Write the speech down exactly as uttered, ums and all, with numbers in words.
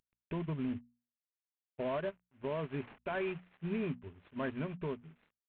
todo limpo. Ora, vós estáis limpos, mas não todos.